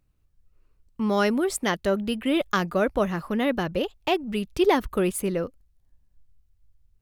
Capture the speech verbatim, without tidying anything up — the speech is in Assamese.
মই মোৰ স্নাতক ডিগ্ৰীৰ আগৰ পঢ়া শুনাৰ বাবে এক বৃত্তি লাভ কৰিছিলোঁ।